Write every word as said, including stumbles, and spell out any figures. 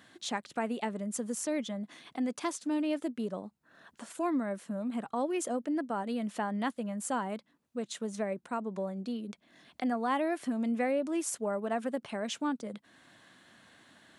checked by the evidence of the surgeon and the testimony of the beadle, the former of whom had always opened the body and found nothing inside, which was very probable indeed, and the latter of whom invariably swore whatever the parish wanted.